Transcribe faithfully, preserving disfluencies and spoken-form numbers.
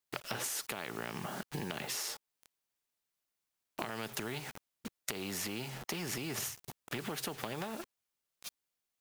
a Skyrim. Nice. Arma three. DayZ. DayZ is... People are still playing that?